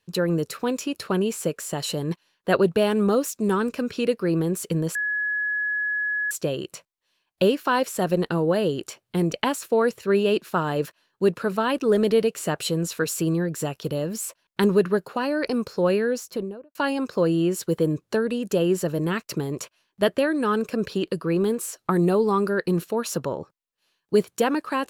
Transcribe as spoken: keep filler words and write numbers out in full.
during the twenty twenty-six session that would ban most non-compete agreements in the state. A five seven oh eight and S four three eight five would provide limited exceptions for senior executives and would require employers to notify employees within thirty days of enactment that their non-compete agreements are no longer enforceable. With Democrats